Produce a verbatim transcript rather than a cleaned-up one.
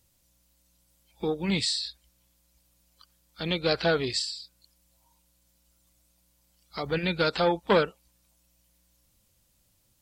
ઓગણીસ અને ગાથા વીસ આ બંને ગાથા ઉપર